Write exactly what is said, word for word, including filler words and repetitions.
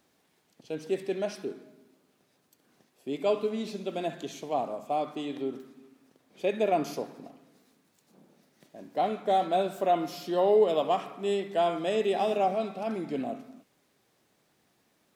sem skiptir mestu? Því gátu vísindamenn ekki svarað, það bíður seinni rannsókna. En ganga meðfram sjó eða vatni gaf meiri aðra hönd hamingjunar.